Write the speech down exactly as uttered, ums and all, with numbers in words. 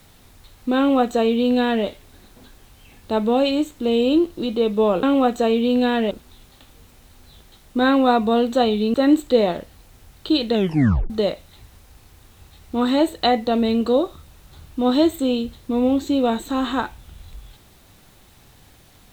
Mang wachai ringare. The boy is playing with a ball. Mang wachai ringare. Mang wa ball chai ring. Stands there. Ki the de. Mohesh ate the mango. Moheshi momongsi wa saha.